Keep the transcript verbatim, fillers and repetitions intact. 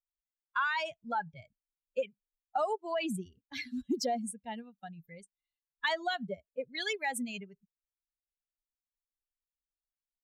I loved it. It, oh Boise, which is kind of a funny phrase. I loved it. It really resonated with